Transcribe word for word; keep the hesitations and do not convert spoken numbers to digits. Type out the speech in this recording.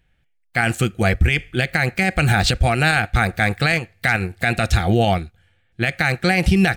การฝึกไหวพริบและการแก้ปัญหาเฉพาะหน้าผ่านการแกล้งกันกันตถาวรและการแกล้งที่หนัก